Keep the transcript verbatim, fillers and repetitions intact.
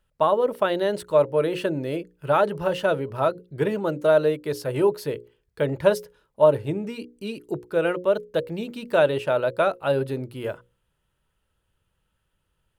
Power finance corporation ने राजभाषा विभाग, गृह मंत्रालय के सहयोग से कंठस्थ और हिंदी ई उपकरण पर तकनीकी कार्यशाला का आयोजन किया।